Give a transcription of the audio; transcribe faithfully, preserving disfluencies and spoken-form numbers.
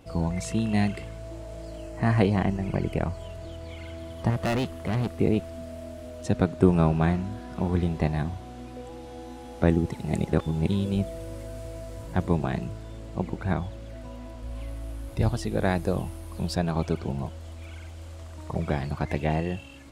Kung ang sinag, hahayaan ng maligaw. Tatarik kahit tirik, sa pagtungaw man o huling tanaw. Balutin nga nila kung nainit, abo man o bughaw. Di ako sigurado kung saan ako tutungo, kung gaano katagal,